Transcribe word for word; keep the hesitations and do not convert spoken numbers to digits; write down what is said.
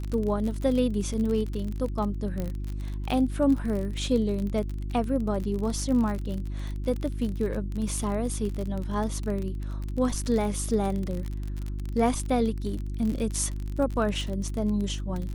to one of the ladies in waiting to come to her, and from her she learned that everybody was remarking that the figure of Miss Sarah Satan of Halsbury was less slender, less delicate in its proportions than usual.